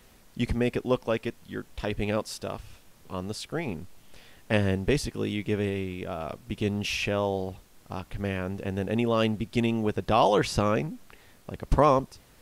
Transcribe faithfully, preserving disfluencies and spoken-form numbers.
you can make it look like it you're typing out stuff on the screen. And basically you give a uh, begin shell uh, command, and then any line beginning with a dollar sign, like a prompt,